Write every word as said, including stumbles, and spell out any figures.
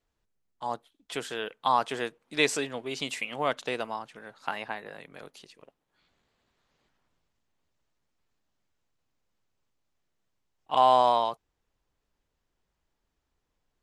哦，就是啊，就是类似一种微信群或者之类的吗？就是喊一喊人有没有踢球的。哦